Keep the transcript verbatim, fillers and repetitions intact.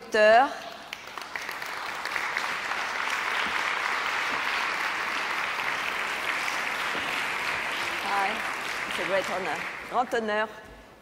Hi. It's a great honor. Grand honneur.